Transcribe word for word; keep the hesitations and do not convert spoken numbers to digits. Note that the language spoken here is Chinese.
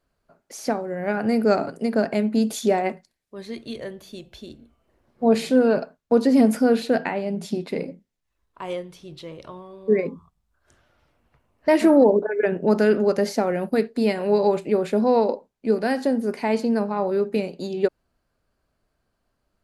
小人儿啊，那个那个 M B T I，我是 E N T P。我是我之前测的是 I N T J，I N T J 哦。对，但是我的人我的我的小人会变，我我有时候有段阵子开心的话，我又变 E，